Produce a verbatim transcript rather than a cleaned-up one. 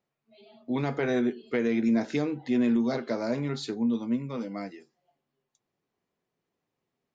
Una peregrinación tiene lugar cada año el segundo domingo de mayo.